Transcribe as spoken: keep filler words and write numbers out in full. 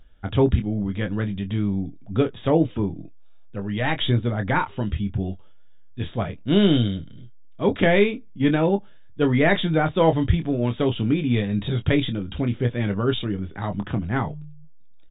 I told people we were getting ready to do Good Soul Food. The reactions that I got from people, just like, hmm, okay, you know, the reactions I saw from people on social media in anticipation of the twenty-fifth anniversary of this album coming out.